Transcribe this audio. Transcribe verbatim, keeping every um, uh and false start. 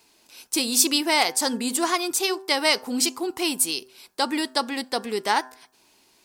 제이십이 회 전 미주 한인체육대회 공식 홈페이지 더블유 더블유 더블유 닷